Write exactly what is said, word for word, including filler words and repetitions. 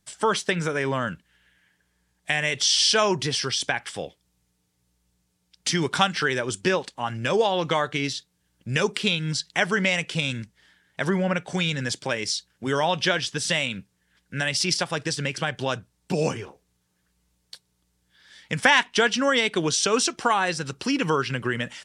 first things that they learn. And it's so disrespectful to a country that was built on no oligarchies, no kings, every man a king, every woman a queen in this place. We are all judged the same. And then I see stuff like this, it makes my blood boil. In fact, Judge Noriega was so surprised at the plea diversion agreement